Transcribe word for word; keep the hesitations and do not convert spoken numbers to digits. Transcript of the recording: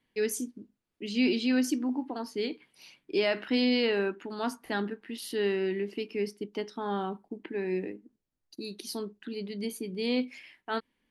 Et aussi, j'y j'y ai aussi beaucoup pensé. Et après, euh, pour moi, c'était un peu plus euh, le fait que c'était peut-être un couple euh, qui, qui sont tous les deux décédés.